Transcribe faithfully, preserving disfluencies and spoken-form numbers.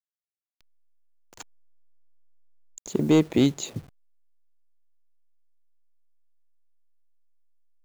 тебе пить